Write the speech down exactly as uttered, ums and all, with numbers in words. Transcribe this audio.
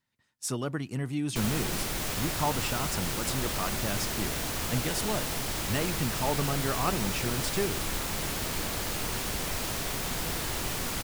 Celebrity interviews or news, you call the shots on what's in your podcast queue. And guess what? Now you can call them on your auto insurance too.